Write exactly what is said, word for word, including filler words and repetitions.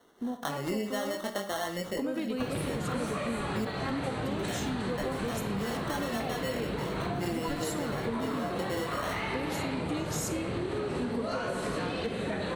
Come vedi, questo è il solo di campo cibo, le persone condividono per sentirsi in contatto.